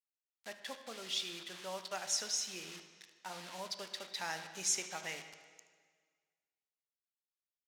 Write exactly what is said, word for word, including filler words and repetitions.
La topologie de l'ordre associé à un ordre total est séparée.